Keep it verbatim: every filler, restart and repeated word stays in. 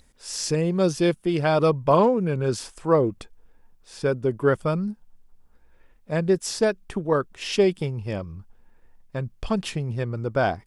"Same as if he had a bone in his throat," said the Gryphon. And it set to work shaking him and punching him in the back.